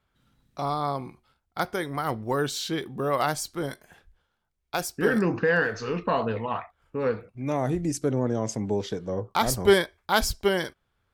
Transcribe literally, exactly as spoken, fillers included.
Um, I think my worst shit, bro. I spent. I spent. You're a new parent, so it was probably a lot. Go ahead. No, he be spending money on some bullshit though. I, I spent. I spent